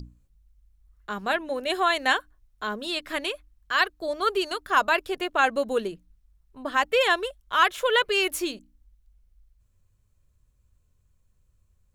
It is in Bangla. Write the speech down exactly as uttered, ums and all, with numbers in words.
আমার মনে হয় না আমি এখানে আর কোনোদিনও খাবার খেতে পারব বলে। ভাতে আমি আরশোলা পেয়েছি।